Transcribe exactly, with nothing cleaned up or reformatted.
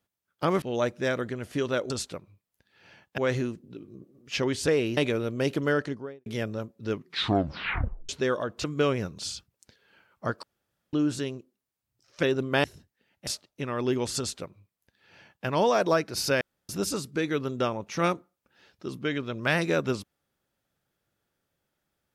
I'm afraid people like that are going to feel that system. Way who, shall we say, the Make America Great Again, the, the Trump. There are two millions are losing the math in our legal system. And all I'd like to say is this is bigger than Donald Trump. This is bigger than MAGA. This is